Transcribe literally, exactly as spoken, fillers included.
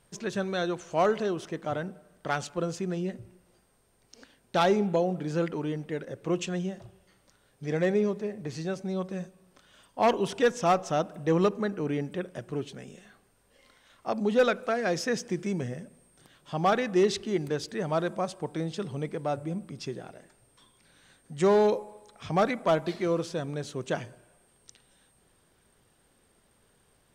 विश्लेषण में जो फॉल्ट है उसके कारण ट्रांसपेरेंसी नहीं है, time bound result oriented approach नहीं है, निर्णय नहीं होते, डिसीजंस नहीं होते हैं, और उसके साथ साथ डेवलपमेंट ओरिएंटेड अप्रोच नहीं है। अब मुझे लगता है ऐसे स्थिति में हमारे देश की इंडस्ट्री, हमारे पास पोटेंशियल होने के बाद भी हम पीछे जा रहे हैं। जो हमारी पार्टी की ओर से हमने सोचा है